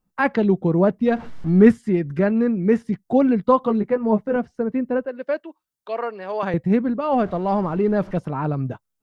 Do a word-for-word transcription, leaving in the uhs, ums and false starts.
اكلوا كرواتيا، ميسي اتجنن، ميسي كل الطاقه اللي كان موفرها في السنتين ثلاثه اللي فاتوا قرر ان هو هيتهبل بقى وهيطلعهم علينا في كاس العالم ده.